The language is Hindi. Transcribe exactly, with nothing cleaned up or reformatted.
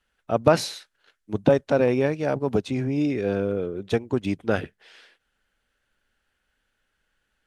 अब बस मुद्दा इतना रह गया है कि आपको बची हुई अ, जंग को जीतना है।